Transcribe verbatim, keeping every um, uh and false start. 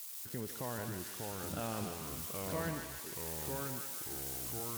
working with Karin. Um, Karin, Karin, Karin.